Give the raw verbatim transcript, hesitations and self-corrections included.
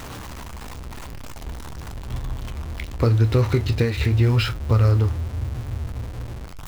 Подготовка китайских девушек к параду.